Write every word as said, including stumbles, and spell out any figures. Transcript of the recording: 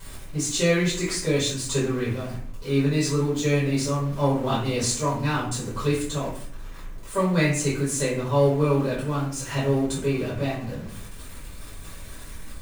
His cherished excursions to the river, even his little journeys on Old One Ear strong out to the cliff top, from whence he could see the whole world at once, had all to be abandoned.